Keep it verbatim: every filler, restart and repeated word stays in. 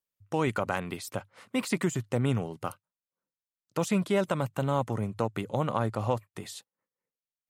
Poikabändistä. Miksi kysytte minulta? Tosin kieltämättä naapurin Topi on aika hottis.